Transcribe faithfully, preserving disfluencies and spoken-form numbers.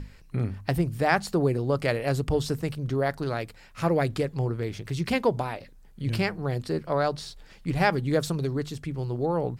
Mm. I think that's the way to look at it, as opposed to thinking directly like, how do I get motivation? Because you can't go buy it. You yeah. can't rent it, or else you'd have it. You have some of the richest people in the world